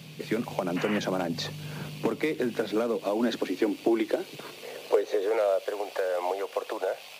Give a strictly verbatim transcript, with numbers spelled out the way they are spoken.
Juan Antonio Samaranch. ¿Por qué el traslado a una exposición pública? Pues es una pregunta muy oportuna.